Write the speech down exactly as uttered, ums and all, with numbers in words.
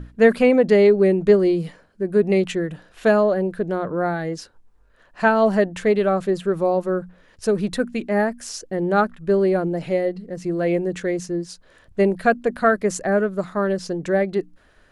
There came a day when Billy, the good-natured, fell and could not rise. Hal had traded off his revolver, so he took the axe and knocked Billy on the head as he lay in the traces, then cut the carcass out of the harness and dragged it